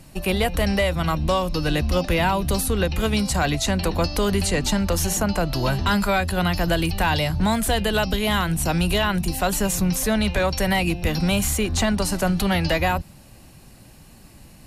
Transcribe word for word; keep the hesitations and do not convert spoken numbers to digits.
che li attendevano a bordo delle proprie auto sulle provinciali centoquattordici e centosessantadue. Ancora cronaca dall'Italia. Monza e della Brianza, migranti, false assunzioni per ottenere i permessi, centosettantuno indagati.